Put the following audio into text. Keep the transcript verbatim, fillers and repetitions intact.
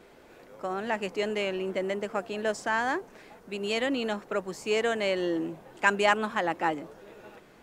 Con la gestión del intendente Joaquín Lozada, vinieron y nos propusieron el cambiarnos a la calle.